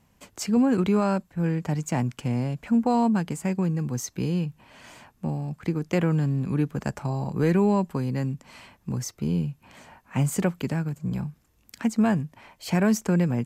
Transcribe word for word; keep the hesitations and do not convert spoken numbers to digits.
지금은 우리와 별 다르지 않게 평범하게 살고 있는 모습이 뭐 그리고 때로는 우리보다 더 외로워 보이는 모습이 안쓰럽기도 하거든요. 하지만 샤론 스톤의 말